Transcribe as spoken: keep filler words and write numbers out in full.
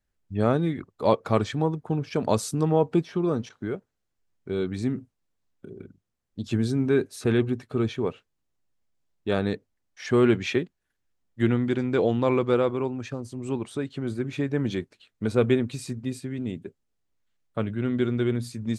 Yani a- karşıma alıp konuşacağım. Aslında muhabbet şuradan çıkıyor. Ee, bizim e, ikimizin de celebrity crush'ı var. Yani şöyle bir şey. Günün birinde onlarla beraber olma şansımız olursa ikimiz de bir şey demeyecektik. Mesela benimki Sydney Sweeney'di. Hani günün birinde benim Sydney